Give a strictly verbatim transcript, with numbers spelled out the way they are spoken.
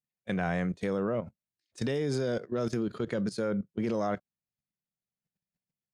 And I am Taylor Rowe. Today is a relatively quick episode. We get a lot of